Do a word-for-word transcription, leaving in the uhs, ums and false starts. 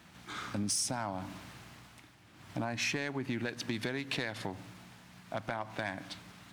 and sour. And I share with you, let's be very careful about that.